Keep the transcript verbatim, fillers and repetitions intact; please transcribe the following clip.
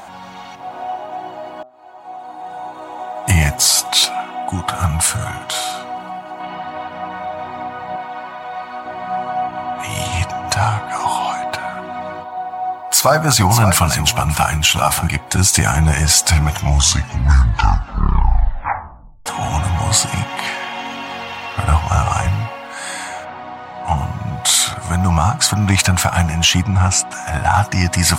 jetzt gut anfühlt. Wie jeden Tag auch heute. Zwei Versionen von entspannter Einschlafen gibt es. Die eine ist mit Musik im Hintergrund. Ohne Musik. Hör doch mal rein. Und wenn du magst, wenn du dich dann für einen entschieden hast, lad dir diese